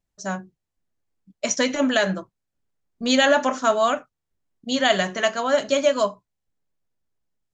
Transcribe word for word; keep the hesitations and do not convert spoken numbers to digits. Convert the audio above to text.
sea, estoy temblando. Mírala, por favor. Mírala, te la acabo de... Ya llegó.